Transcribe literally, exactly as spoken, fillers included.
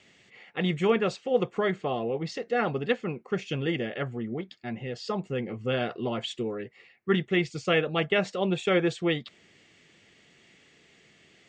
And you've joined us for The Profile, where we sit down with a different Christian leader every week and hear something of their life story. Really pleased to say that my guest on the show this week